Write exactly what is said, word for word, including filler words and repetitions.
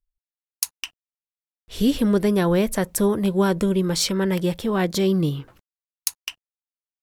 Hihi mũthenya wa ĩtatũ nĩguo athuri macemanagia kĩwanja-inĩ?